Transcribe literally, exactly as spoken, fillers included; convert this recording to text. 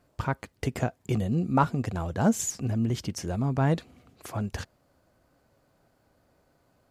PraktikerInnen machen genau das, nämlich die Zusammenarbeit von